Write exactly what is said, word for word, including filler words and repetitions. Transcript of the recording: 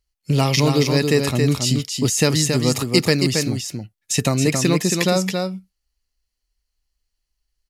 L'argent devrait être un outil au service de votre épanouissement. C'est un excellent esclave